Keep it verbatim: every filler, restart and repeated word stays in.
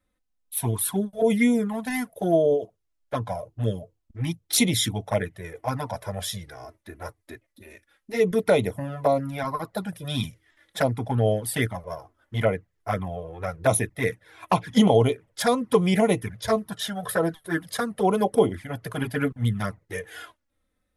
そう、そういうので、こう、なんかもう、みっちりしごかれて、あ、なんか楽しいなってなってって、で、舞台で本番に上がった時に、ちゃんとこの成果が見られ、あの、なん出せて、あ、今俺、ちゃんと見られてる、ちゃんと注目されてる、ちゃんと俺の声を拾ってくれてるみんなって、